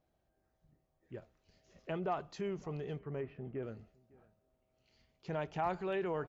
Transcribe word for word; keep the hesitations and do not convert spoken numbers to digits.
Yeah. M dot two from the information given. Can I calculate or